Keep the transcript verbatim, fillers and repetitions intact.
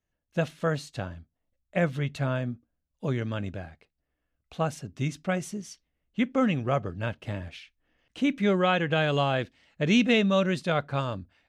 The first time, every time, or your money back. Plus, at these prices, you're burning rubber, not cash. Keep your ride or die alive at ebay motors dot com